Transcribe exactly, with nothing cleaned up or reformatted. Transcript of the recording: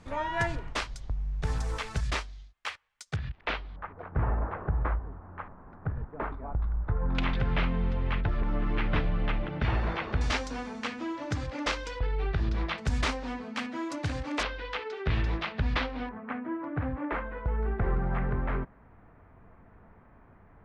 Loading!